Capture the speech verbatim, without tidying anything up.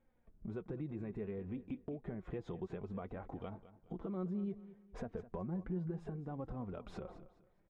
Vous obtenez des intérêts élevés et aucun frais sur vos services bancaires courants. Autrement dit, ça fait pas mal plus de scènes dans votre enveloppe, ça.